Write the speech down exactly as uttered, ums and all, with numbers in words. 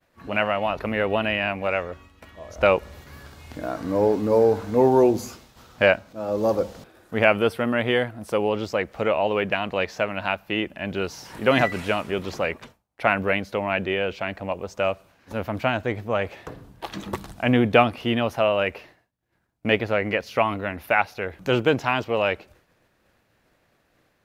Whenever I want, come here at one A M, whatever. Oh, yeah. It's dope. Yeah, no, no, no rules. Yeah. I uh, love it. We have this rim right here, and so we'll just like put it all the way down to like seven and a half feet, and just, you don't even have to jump. You'll just like try and brainstorm ideas, try and come up with stuff. So if I'm trying to think of like a new dunk, he knows how to like make it so I can get stronger and faster. There's been times where like